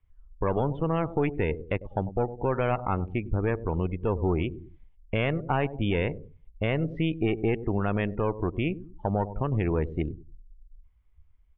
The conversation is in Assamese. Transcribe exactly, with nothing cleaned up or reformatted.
প্ৰবঞ্চনাৰ সৈতে এক সম্পৰ্কৰ দ্বাৰা আংশিকভাৱে প্ৰণোদিত হৈ এন আই টিয়ে এন চি এ এ টুৰ্ণামেণ্টৰ প্ৰতি সমৰ্থন হেৰুৱাইছিল।